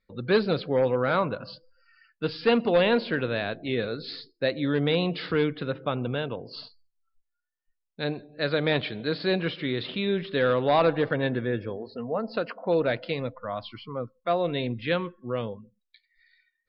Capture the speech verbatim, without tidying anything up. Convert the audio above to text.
the business world around us? The simple answer to that is that you remain true to the fundamentals. And as I mentioned, this industry is huge. There are a lot of different individuals. And one such quote I came across was from a fellow named Jim Rohn.